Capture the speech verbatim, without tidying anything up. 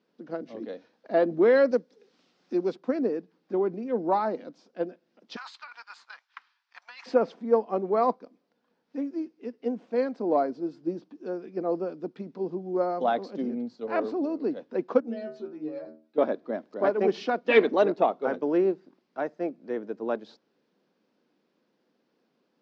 the country. Okay. And where the it was printed, there were near riots, and just under this thing, it makes us feel unwelcome. They, they, it infantilizes these, uh, you know, the, the people who... Uh, Black students? Or, absolutely. Okay. They couldn't answer the ad. Go ahead, Graham. Graham. But I it was shut down. David, let him talk. Go I ahead. believe, I think, David, that the legislature...